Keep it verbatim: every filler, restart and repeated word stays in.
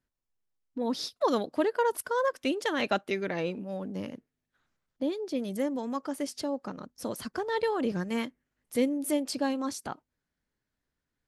もう火もこれから使わなくていいんじゃないかっていうぐらい、もうね、レンジに全部お任せしちゃおうかな。そう、魚料理がね、全然違いました。